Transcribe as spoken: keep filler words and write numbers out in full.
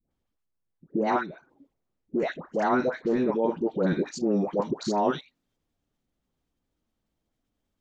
وعندك فيلم برضه كان اسمه مطب صناعي.